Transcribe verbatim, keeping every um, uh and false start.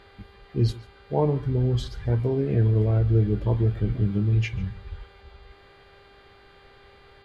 is one of the most heavily and reliably Republican in the nation.